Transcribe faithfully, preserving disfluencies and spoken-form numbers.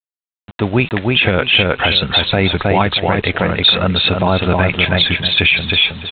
The weak, the weak church, church presence favoured widespread ignorance and the survival of ancient superstitions.